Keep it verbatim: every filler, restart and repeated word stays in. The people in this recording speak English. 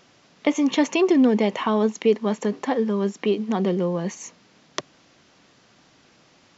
it's interesting to note that Tower's bid was the third lowest bid not the lowest